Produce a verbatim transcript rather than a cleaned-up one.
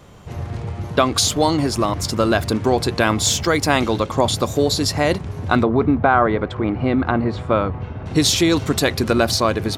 Dunk swung his lance to the left and brought it down straight-angled across the horse's head and the wooden barrier between him and his foe. His shield protected the left side of his